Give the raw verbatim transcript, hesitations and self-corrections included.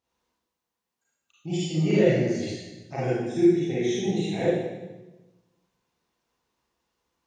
Nicht in jeder Hinsicht, aber bezüglich der Geschwindigkeit